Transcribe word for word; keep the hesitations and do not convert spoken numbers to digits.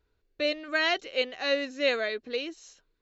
Bin red in O zero, please.